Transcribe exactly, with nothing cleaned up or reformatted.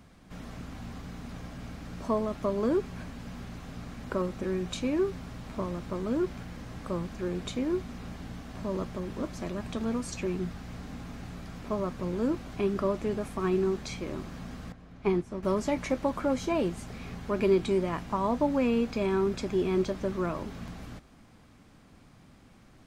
pull up a loop, go through two, pull up a loop, go through two, pull up a, whoops, I left a little string, pull up a loop and go through the final two. And so those are triple crochets. We're going to do that all the way down to the end of the row.